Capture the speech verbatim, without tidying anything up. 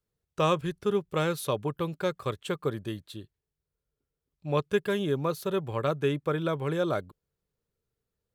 ତା' ଭିତରୁ ପ୍ରାୟ ସବୁ ଟଙ୍କା ଖର୍ଚ୍ଚ କରିଦେଇଚି । ମତେ କାଇଁ ଏ ମାସରେ ଭଡ଼ା ଦେଇପାରିଲା ଭଳିଆ ଲାଗୁ